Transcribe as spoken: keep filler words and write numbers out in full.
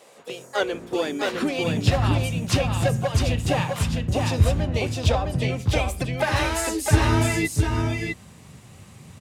Unemployment, creating jobs, creating takes a bunch of tax, which eliminates jobs, dude, face the facts.